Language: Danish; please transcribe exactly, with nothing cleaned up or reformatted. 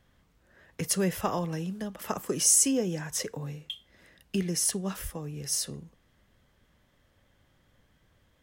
E to e whaolaina ma whaafo i sia ia te oe, i le suafo Iesu.